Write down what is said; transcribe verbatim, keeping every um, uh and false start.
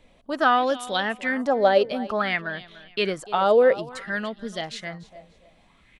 With all its laughter and delight and glamour, it is our eternal possession.